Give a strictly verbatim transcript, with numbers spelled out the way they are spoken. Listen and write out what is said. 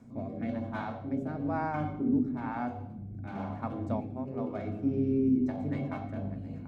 ขออภัยนะครับไม่ทราบว่าคุณลูกค้าทำจองห้องเราไว้ที่จากที่ไหนครับจากไหนครับ